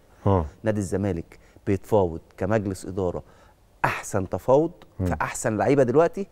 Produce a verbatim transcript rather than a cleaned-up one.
اه نادي الزمالك بيتفاوض كمجلس اداره احسن تفاوض في احسن لعيبه دلوقتي